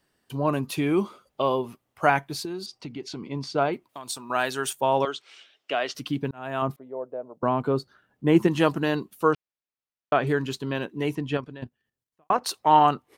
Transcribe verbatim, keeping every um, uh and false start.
one and two of practices to get some insight on some risers, fallers, guys to keep an eye on for your Denver Broncos. Nathan jumping in first out here in just a minute. Nathan jumping in. Thoughts on